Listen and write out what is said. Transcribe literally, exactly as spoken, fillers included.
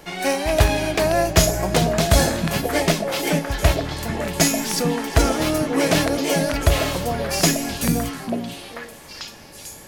So good with it. I wanna see you.